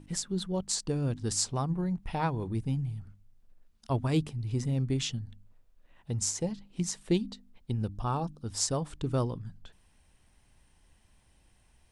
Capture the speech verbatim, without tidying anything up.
This was what stirred the slumbering power within him, awakened his ambition, and set his feet in the path of self-development.